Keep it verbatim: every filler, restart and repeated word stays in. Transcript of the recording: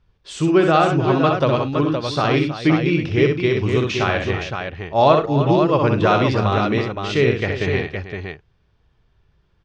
صوبیدار محمد توکل سائل پنڈی گھیب کے بزرگ شاعر ہیں اور اردو و پنجابی زبان میں شعر کہتے ہیں۔